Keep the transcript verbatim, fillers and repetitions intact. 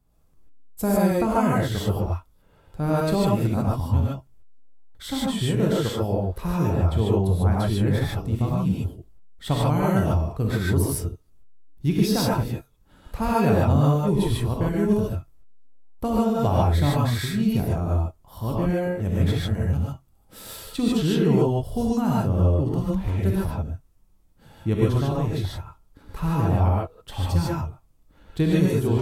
在大二时候啊，他交了一个男朋友。上学的时候，他俩就总爱去人少地方腻乎，上班呢更是如此。一个夏天，他俩呢又去河边溜达。到了晚上十一点了，河边也没什么人了，就只有昏暗的路灯陪着他们。也不知道为啥，他俩吵架了。这妹子就